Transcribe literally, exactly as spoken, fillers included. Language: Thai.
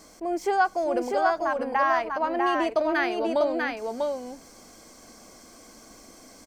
มึงเชื่อกูเดี๋ยวมึงก็เลิกรักมันได้แต่ว่ามันมีดีตรงไหนวะมึง